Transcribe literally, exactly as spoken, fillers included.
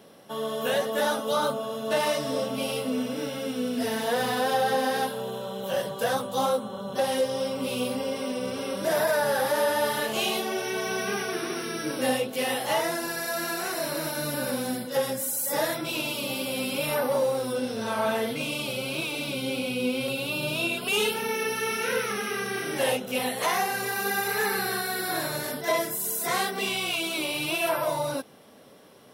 فتقبل منا فتقبل منا إنك أنت السميع العليم إنك أنت